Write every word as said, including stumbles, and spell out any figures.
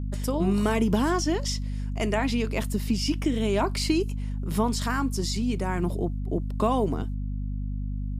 Toch? Maar die basis, en daar zie je ook echt de fysieke reactie van schaamte, zie je daar nog op, op komen.